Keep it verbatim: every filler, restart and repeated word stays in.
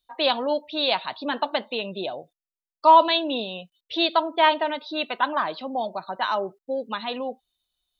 เตียงลูกพี่อะค่ะที่มันต้องเป็นเตียงเดี่ยวก็ไม่มีพี่ต้องแจ้งเจ้าหน้าที่ไปตั้งหลายชั่วโมงกว่าเขาจะเอาฟูกมาให้ลูก